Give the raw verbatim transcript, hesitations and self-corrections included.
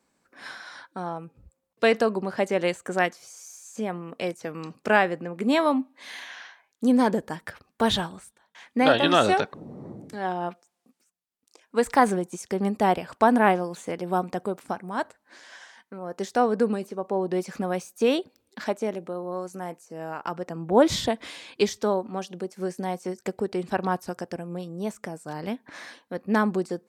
А, По итогу мы хотели сказать всем этим праведным гневом: не надо так, пожалуйста. На Да, не этом надо все. так. Высказывайтесь в комментариях, понравился ли вам такой формат. Вот, и что вы думаете по поводу этих новостей? Хотели бы вы узнать э, об этом больше? И что, может быть, вы знаете какую-то информацию, о которой мы не сказали? Вот нам будет